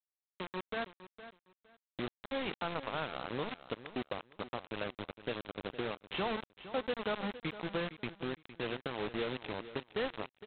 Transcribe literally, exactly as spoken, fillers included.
יוצאי על אבררה לא הסתפקו בהצלחה שלהם בסרט המדבר הראשון, אז הם גם הפיקו והפיצו את סרט ההודי הראשון בטבע.